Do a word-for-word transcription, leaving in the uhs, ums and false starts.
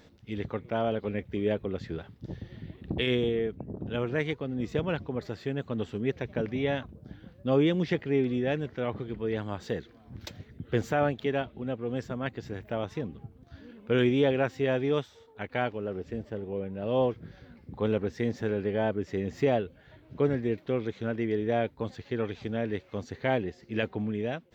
y les cortaba la conectividad con la ciudad. Eh, la verdad es que cuando iniciamos las conversaciones, cuando asumí esta alcaldía, no había mucha credibilidad en el trabajo que podíamos hacer. Pensaban que era una promesa más que se les estaba haciendo. Pero hoy día, gracias a Dios, acá con la presencia del gobernador, con la presencia de la delegada presidencial, con el director regional de vialidad, consejeros regionales, concejales y la comunidad,